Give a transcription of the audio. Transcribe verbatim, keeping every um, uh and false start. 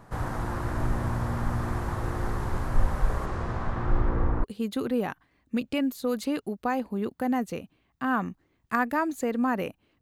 ᱦᱤᱡᱩᱜ ᱨᱮᱭᱟᱜ ᱢᱤᱫᱴᱟᱝ ᱥᱚᱡᱷᱮ ᱩᱯᱟᱹᱭ ᱦᱩᱭᱩᱜ ᱠᱟᱱᱟ ᱡᱮ ᱟᱢ ᱟᱜᱟᱢ ᱥᱮᱨᱢᱟ ᱨᱮ